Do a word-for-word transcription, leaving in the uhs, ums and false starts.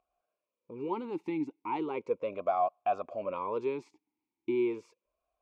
one of the things I like to think about as a pulmonologist is